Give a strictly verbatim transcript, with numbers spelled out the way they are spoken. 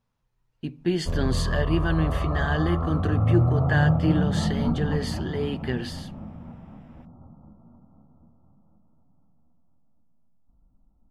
I Pistons arrivano in finale contro i più quotati Los Angeles Lakers.